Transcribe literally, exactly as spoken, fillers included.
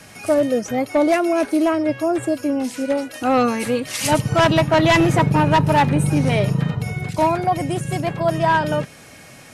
କହିଲୁ ସେ କଲିଆ ମୁଆ ପିଲାମାନେ କଣ ସେଟିଂ ଆସିରେ ଓରେ ଲପ କରଲେ କଲିଆ ମିଶା ଫରା ପୁରା ଦିସିବେ कोन लोग दिसबे कोलिया लोग